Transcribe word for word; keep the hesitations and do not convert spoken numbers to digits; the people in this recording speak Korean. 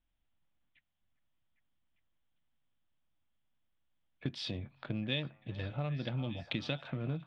그치. 근데 이제 사람들이 한번 먹기 시작하면은